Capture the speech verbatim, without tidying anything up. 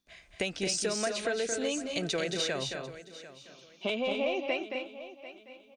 Thank you, Thank so, you so much, much for listening. For listening. Enjoy, Enjoy the show. The show. Hey, hey, hey, thank you.